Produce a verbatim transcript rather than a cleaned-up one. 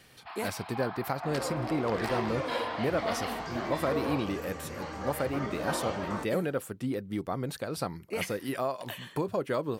Ja. Altså det der, det er faktisk noget, jeg tænker en del over det der med netop, altså hvorfor er det egentlig, at, at hvorfor er det egentlig, det er sådan? Det er jo netop fordi, at vi er jo bare mennesker alle sammen. Ja. Altså, i, og, både på jobbet